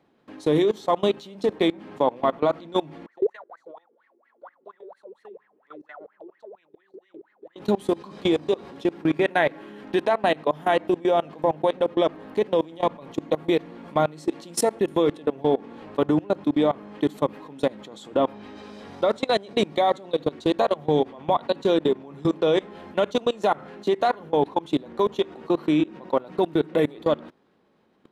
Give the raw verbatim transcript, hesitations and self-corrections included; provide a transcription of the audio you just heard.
sở hữu sáu mươi chín chân kính, vỏ ngoài platinum. Những thông số cực kỳ ấn tượng chiếc frigate này. Tuyệt tác này có hai tourbillon có vòng quay độc lập kết nối với nhau bằng trục đặc biệt, mang đến sự chính xác tuyệt vời cho đồng hồ, và đúng là tourbillon tuyệt phẩm không dành cho số đông. Đó chính là những đỉnh cao trong nghệ thuật chế tác đồng hồ mà mọi tay chơi đều muốn hướng tới. Nó chứng minh rằng chế tác đồng hồ không chỉ là câu chuyện của cơ khí mà còn là công việc đầy nghệ thuật.